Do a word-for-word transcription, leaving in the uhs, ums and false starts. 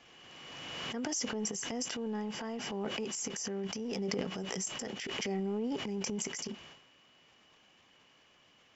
Number sequence is S two nine five four eight six zero D and the date of birth is third January nineteen sixty.